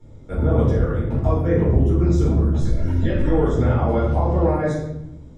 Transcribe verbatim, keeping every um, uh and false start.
The military available to consumers. Get yours now at authorized